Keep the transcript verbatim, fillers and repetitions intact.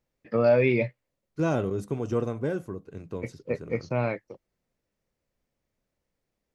todavía. Claro, es como Jordan Belfort, entonces, Ex- pues e- en, Exacto.